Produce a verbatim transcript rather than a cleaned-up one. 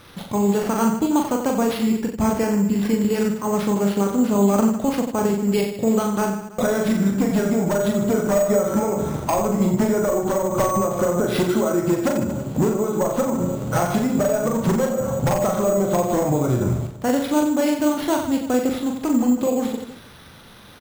Ал жасаған бұл мақсатта большевиктік партияның белсенділерін алашордашылардың жауларын қосоқпа ретінде қолданған. Саяси билікке большевиктер партиясының алып империяда ұлтаралық қатынастарды шешу әрекетін мен өз басым кәсіби баяндап түрме балташылармен салыстырған болар едім. Тарихшылардың баяндауынша Ахмет Байтұрсыновтың мың тоғыз жүз